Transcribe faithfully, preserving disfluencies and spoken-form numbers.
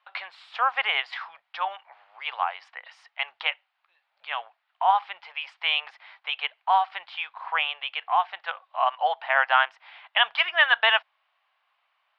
conservatives who don't realize this and get, you know, off into these things, they get off into Ukraine, they get off into um, old paradigms, and I'm giving them the benefit